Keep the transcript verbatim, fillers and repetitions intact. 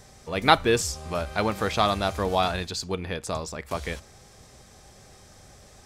Like, not this, but I went for a shot on that for a while and it just wouldn't hit, so I was like, fuck it.